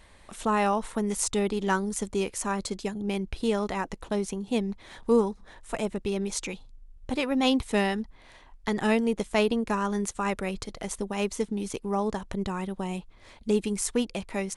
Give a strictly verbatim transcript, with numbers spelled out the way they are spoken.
fly off when the sturdy lungs of the excited young men pealed out the closing hymn will forever be a mystery. But it remained firm, and only the fading garlands vibrated as the waves of music rolled up and died away, leaving sweet echoes